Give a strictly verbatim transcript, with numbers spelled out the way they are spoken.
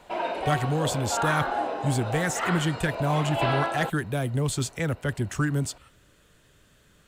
Doctor Morris and his staff use advanced imaging technology for more accurate diagnosis and effective treatments.